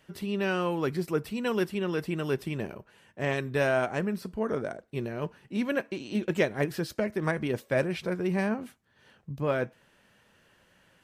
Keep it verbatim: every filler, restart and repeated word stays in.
Latino, like just Latino, Latino, Latino, Latino. And uh, I'm in support of that, you know. Even, again, I suspect it might be a fetish that they have, but